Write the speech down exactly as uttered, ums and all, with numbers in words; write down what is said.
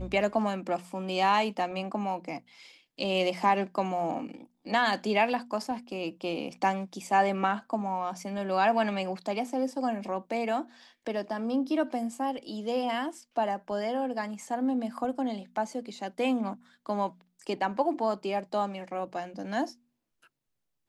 limpiar como en profundidad y también como que eh, dejar como, nada, tirar las cosas que, que están quizá de más como haciendo lugar. Bueno, me gustaría hacer eso con el ropero, pero también quiero pensar ideas para poder organizarme mejor con el espacio que ya tengo, como que tampoco puedo tirar toda mi ropa, ¿entendés?